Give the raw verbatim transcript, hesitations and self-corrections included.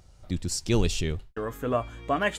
due to skill issue. Hero filler, but I'm actually